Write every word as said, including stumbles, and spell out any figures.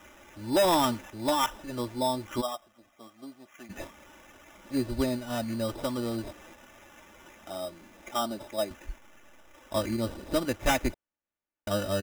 long locks and those long drops, those losing streaks, is when, um, you know, some of those, um, comments like, uh, you know, some of the tactics are, are